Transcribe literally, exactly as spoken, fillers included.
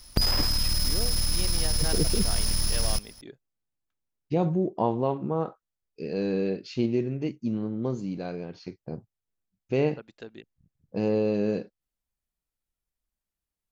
çıkıyor. Yemeyenler aşağı inip devam ediyor. Ya bu avlanma e, şeylerinde inanılmaz iyiler gerçekten. Ve Tabii tabii. e,